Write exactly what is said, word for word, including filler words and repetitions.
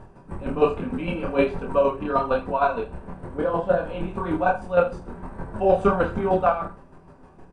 and most convenient ways to boat here on Lake Wylie. We also have eighty-three wet slips, full service fuel dock,